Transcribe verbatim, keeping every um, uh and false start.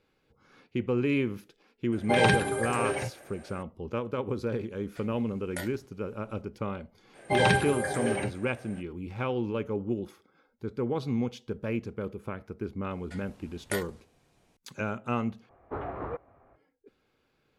He believed he was made of glass, for example. That, that was a, a phenomenon that existed at, at the time. He had killed some of his retinue. He howled like a wolf. There, there wasn't much debate about the fact that this man was mentally disturbed. Uh, and